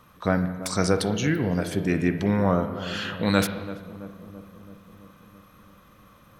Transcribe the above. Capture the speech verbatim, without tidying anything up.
quand même très attendu. On a fait des, des bons... Euh, on a